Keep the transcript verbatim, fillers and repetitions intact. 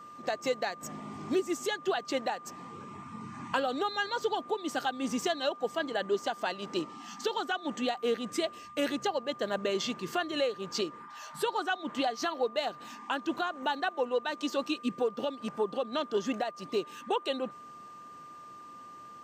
tu as date. Musicien, tu as date. Alors, normalement, ce qu'on commis, c'est un musicien, il faut faire de la dossier à falité. Ce qu'on a moutou, il y a héritier, héritier Robert en Belgique, il fait de l'héritier. Ce qu'on a moutou, il y a Jean-Robert, en tout cas, Banda Boloba, qui sont qui hippodrome, hippodrome, non, tu as eu d'atité. Bon,